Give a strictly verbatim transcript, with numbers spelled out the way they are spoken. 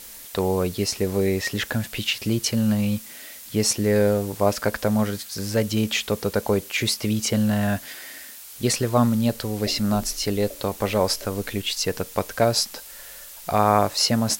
то если вы слишком впечатлительный, если вас как-то может задеть что-то такое чувствительное, если вам нету восемнадцати лет, то, пожалуйста, выключите этот подкаст. А всем остальным